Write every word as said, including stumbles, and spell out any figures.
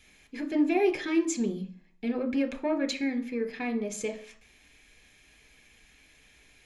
You have been very kind to me, and it would be a poor return for your kindness if...